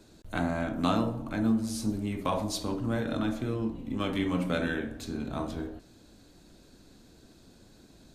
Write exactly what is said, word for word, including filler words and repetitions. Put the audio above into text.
Uh, Niall, I know this is something you've often spoken about, and I feel you might be much better to answer.